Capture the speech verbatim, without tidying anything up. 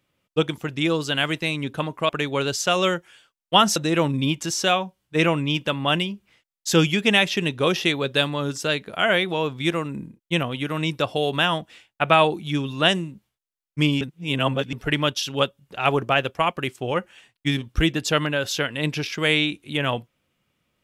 looking for deals and everything, and you come across a property where the seller wants that they don't need to sell, they don't need the money. So you can actually negotiate with them where it's like, all right, well, if you don't, you know, you don't need the whole amount, about you lend me, you know, but pretty much what I would buy the property for. You predetermine a certain interest rate, you know,